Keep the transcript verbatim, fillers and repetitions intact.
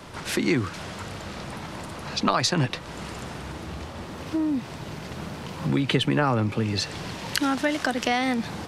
For you. It's nice, isn't it? Mm. Will you kiss me now, then, please? Oh, I've really got to get in.